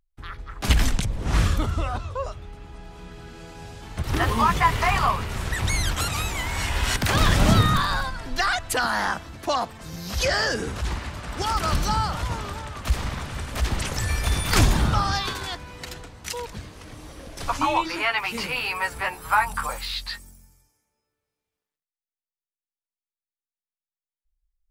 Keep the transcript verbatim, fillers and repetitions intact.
Let's block that payload. That tire popped you. What a lot. Of course, the enemy team has been vanquished.